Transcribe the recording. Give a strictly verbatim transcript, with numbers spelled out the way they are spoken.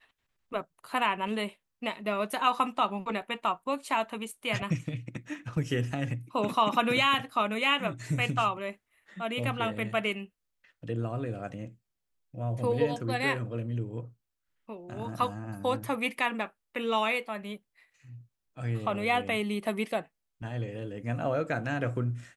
แบบขนาดนั้นเลยเนี่ยเดี๋ยวจะเอาคำตอบของคุณเนี่ยไปตอบพวกชาวทวิสเตียนนะ โอเคได้เลย โหขอขออนุญาตขออนุญาตแบบไปตอบเลยตอน โอเคนี้กำลังเป็นประเด็นประเด็นร้อนเลยเหรออันนี้ว้าวผมถูไม่ได้เล่นทวิตด้วยกตัวเนี่ยผมก็เลยไม่รู้โหอ่าเขาอ่าโพอ่าสต์ทวิตกันแบบเป็นร้อยตอนนี้โอเคขออโอเคนุญาตไปรีทวิตก่อนได้เลยได้เลยงั้นเอาไว้โอกาสหน้าเดี๋ยวคุณ